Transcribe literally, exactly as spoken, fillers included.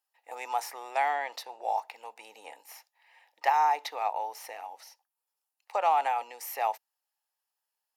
And we must learn to walk in obedience, die to our old selves, put on our new self,